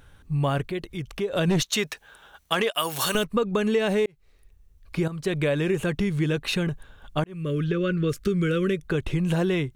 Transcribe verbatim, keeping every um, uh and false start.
Market इतके अनिश्चित आणि आव्हानात्मक बनले आहे की आमच्या गॅलरीसाठी विलक्षण आणि मौल्यवान वस्तू मिळवणे कठीण झालेय.